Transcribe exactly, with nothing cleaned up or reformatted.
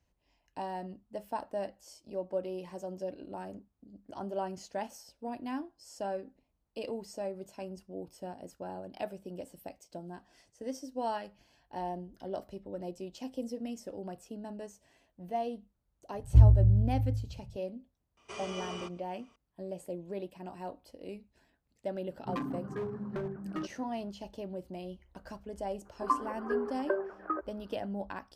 Um, the fact that your body has underlying underlying stress right now, so it also retains water as well, and everything gets affected on that. So this is why um, a lot of people, when they do check-ins with me, so all my team members, they I tell them never to check in on landing day unless they really cannot help to. Then we look at other things. And try and check in with me a couple of days post landing day. Then you get a more accurate